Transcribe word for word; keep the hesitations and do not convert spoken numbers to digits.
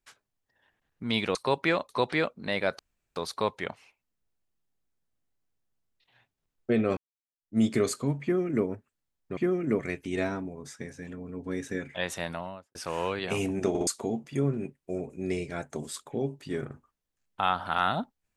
Microscopio, copio, negatoscopio. Bueno, microscopio lo, lo, lo retiramos, ese no, no puede ser. Ese no, es obvio. Endoscopio n- o negatoscopio. Ajá.